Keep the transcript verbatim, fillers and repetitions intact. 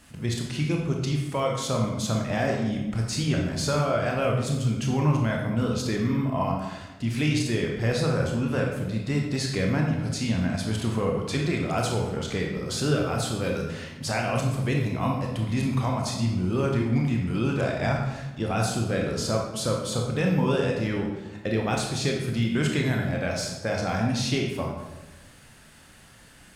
Hvis du kigger på de folk, som, som er i partierne, så er der jo ligesom sådan en turnus med at komme ned og stemme, og de fleste passer deres udvalg, fordi det, det skal man i partierne. Altså hvis du får tildelt retsordførerskabet og sidder i retsudvalget, så er der også en forventning om, at du ligesom kommer til de møder, det ugentlige møde, der er i retsudvalget. Så, så, så på den måde er det jo, er det jo ret specielt, fordi løsgængerne er deres, deres egne chefer.